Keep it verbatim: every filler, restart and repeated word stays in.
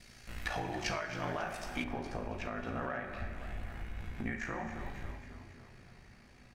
Total charge on the left equals total charge on the right. Neutral.